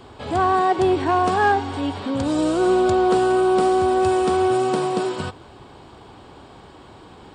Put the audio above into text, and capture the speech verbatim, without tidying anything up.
di hatiku.